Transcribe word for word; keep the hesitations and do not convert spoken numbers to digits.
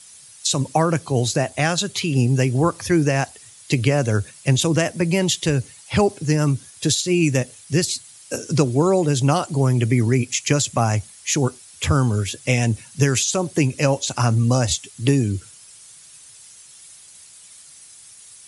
some articles that as a team, they work through that together. And so that begins to help them to see that this, uh, the world is not going to be reached just by short termers, and there's something else I must do.